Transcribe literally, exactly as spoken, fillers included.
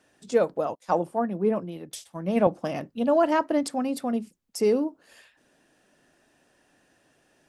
Joke, well, California, we don't need a tornado plan. You know what happened in twenty twenty-two?